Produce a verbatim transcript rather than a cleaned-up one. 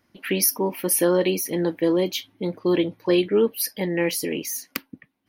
There are many preschool facilities in the village, including playgroups and nurseries.